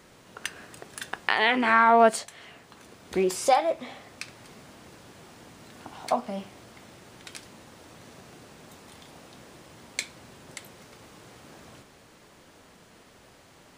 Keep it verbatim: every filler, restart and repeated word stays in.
And now let's reset it. Okay.